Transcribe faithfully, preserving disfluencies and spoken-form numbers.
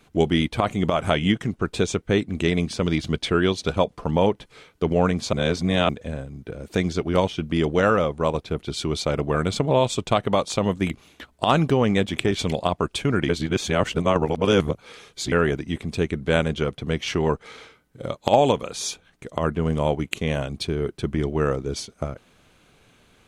We'll be talking about how you can participate in gaining some of these materials to help promote the warning signs and, and uh, things that we all should be aware of relative to suicide awareness. And we'll also talk about some of the ongoing educational opportunities in this area that you can take advantage of to make sure uh, all of us are doing all we can to, to be aware of this uh